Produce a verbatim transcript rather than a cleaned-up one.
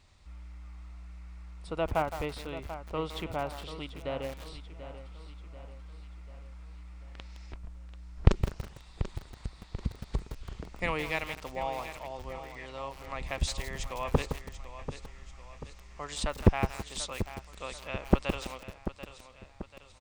So that path, basically, those two paths just lead to dead ends. Anyway, you gotta make the wall like all the way over here though, and like have stairs go up it, or just have the path just like go like that. But that doesn't look.